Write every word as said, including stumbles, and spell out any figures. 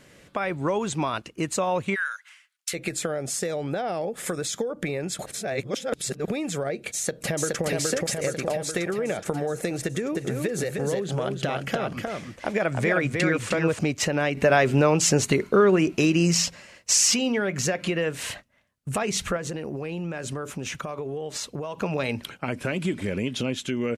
by Rosemont. It's all here. Tickets are on sale now for the Scorpions, the Queensryche, September twenty-sixth at the Allstate Arena. For more things to do, visit rosemont dot com. I've got a very dear friend with me tonight that I've known since the early eighties, senior executive Vice President Wayne Messmer from the Chicago Wolves. Welcome, Wayne. Hi, thank you, Kenny. It's nice to uh,